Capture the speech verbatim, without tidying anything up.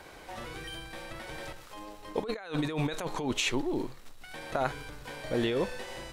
Obrigado, me deu um Metal Coat. Uh, tá, valeu.